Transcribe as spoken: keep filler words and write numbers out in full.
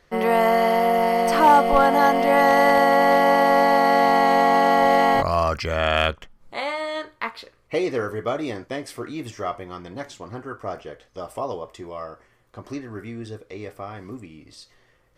Top one hundred Project. And action. Hey there, everybody, and thanks for eavesdropping on the Next one hundred Project, the follow-up to our completed reviews of A F I movies.